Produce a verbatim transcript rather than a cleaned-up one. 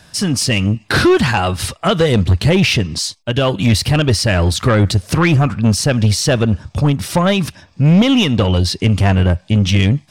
Licensing could have other implications. Adult use cannabis sales grow to three hundred seventy-seven point five million dollars in Canada in June.